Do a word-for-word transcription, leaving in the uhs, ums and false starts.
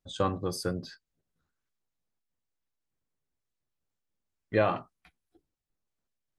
Genres sind. Ja,